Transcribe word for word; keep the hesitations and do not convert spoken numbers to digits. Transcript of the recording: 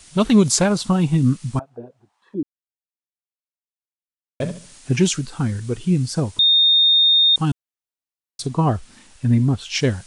Nothing would satisfy him but that the two had just retired, but he himself finally a cigar, and they must share it.